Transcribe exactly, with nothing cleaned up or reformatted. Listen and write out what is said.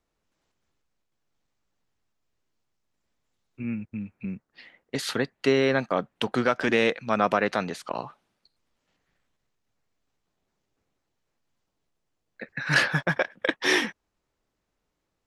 うん、うん、うん。え、それってなんか独学で学ばれたんですか？